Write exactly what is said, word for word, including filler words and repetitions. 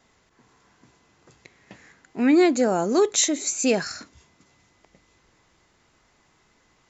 у меня дела лучше всех